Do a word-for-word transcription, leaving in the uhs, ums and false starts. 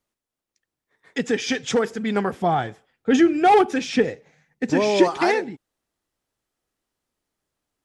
it's a shit choice to be number five because you know it's a shit. It's Bro, a shit candy.